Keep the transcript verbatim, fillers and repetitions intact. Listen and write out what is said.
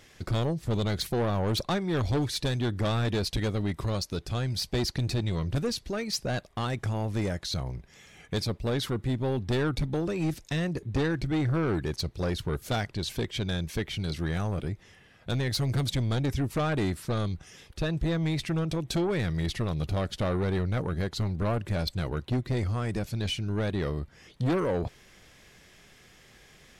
McConnell for the next four hours. I'm your host and your guide as together we cross the time-space continuum to this place that I call the X-Zone. It's a place where people dare to believe and dare to be heard. It's a place where fact is fiction and fiction is reality. And the X-Zone comes to you Monday through Friday from ten p.m. Eastern until two a.m. Eastern on the Talkstar Radio Network, X-Zone Broadcast Network, U K High Definition Radio, Euro